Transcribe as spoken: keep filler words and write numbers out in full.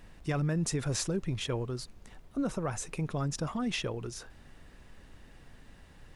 The Alimentive has sloping shoulders, and the Thoracic inclines to high shoulders.